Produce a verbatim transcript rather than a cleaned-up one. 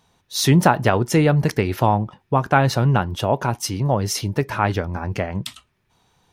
選擇有遮陰的地方，或戴上能阻隔紫外線的太陽眼鏡